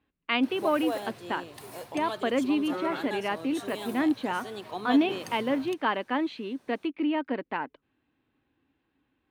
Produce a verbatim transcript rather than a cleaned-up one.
Antibodies असतात त्या परजीवीच्या शरीरातील प्रथिनांच्या अनेक ॲलर्जीकारकांशी प्रतिक्रिया करतात.